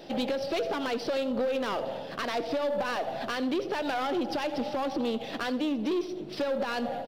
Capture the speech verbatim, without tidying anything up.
because first time I saw him going out and I felt bad, and this time around he tried to force me, and this this fell down